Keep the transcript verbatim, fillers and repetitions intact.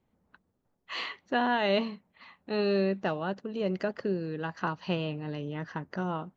ใช่ เออ แต่ว่าทุเรียนก็คือราคาแพง อะไรอย่างเงี้ยค่ะ ก็